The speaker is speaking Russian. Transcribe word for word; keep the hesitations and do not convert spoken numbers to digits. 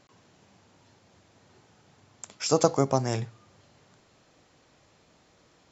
что такое панель